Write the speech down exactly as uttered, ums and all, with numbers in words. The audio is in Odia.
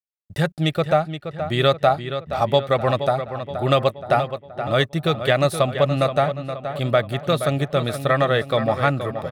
ଆଧ୍ୟାତ୍ମିକତା, ବୀରତା, ଭାବପ୍ରବଣତା, ଗୁଣବତ୍ତା, ନୈତିକ ଜ୍ଞାନ ସମ୍ପନ୍ନତା କିମ୍ବା ଗୀତ ସଙ୍ଗୀତ ମିଶ୍ରଣର ଏକ ମହାନ ରୂପ ।